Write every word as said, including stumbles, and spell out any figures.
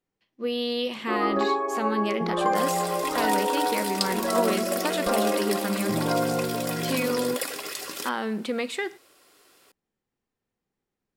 We had someone get in touch with us. By the way, thank you everyone. Always such a pleasure to hear from you. To um to make sure